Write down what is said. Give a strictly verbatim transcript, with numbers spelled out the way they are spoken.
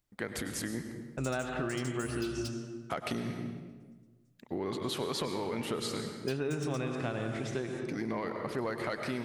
Gattuso. And then I have Kareem versus Hakeem. Well, this, this, one, this one's a little interesting. This, this one is kind of interesting. Because, you know, I feel like Hakeem